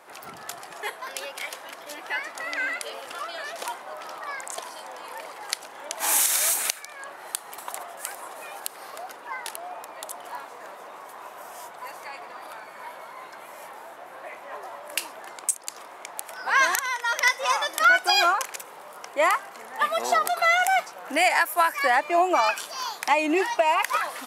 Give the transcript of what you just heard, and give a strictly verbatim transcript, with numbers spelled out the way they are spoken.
Ja? Dan moet je allemaal maken. Nee, even wachten. Heb je honger? Heb je nu gepakt?